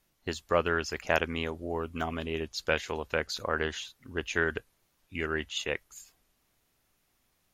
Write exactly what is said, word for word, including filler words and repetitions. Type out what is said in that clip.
His brother is Academy Award-nominated special effects artist Richard Yuricich.